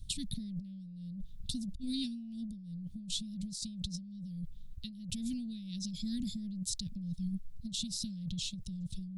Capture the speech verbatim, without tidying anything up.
trick her now and then, to the poor young nobleman whom she had received as a mother, and had driven away as a hard-hearted stepmother, and she sighed as she thought of him.